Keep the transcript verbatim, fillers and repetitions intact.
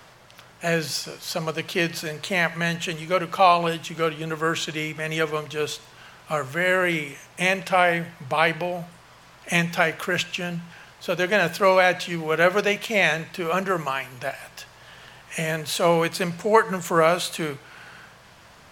as some of the kids in camp mentioned, you go to college, you go to university, many of them just are very anti-Bible, anti-Christian. So they're going to throw at you whatever they can to undermine that. And so it's important for us to